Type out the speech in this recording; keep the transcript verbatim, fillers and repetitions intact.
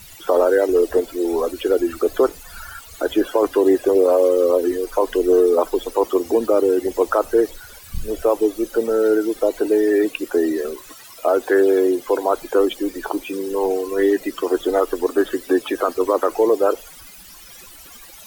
salarial pentru aducerea de jucători. Acest factor, este, un factor a fost un factor bun, dar din păcate nu s-a văzut în rezultatele echipei. Alte informații sau știu, discuții, nu, nu e etic profesional să vorbesc de ce s-a întâmplat acolo, dar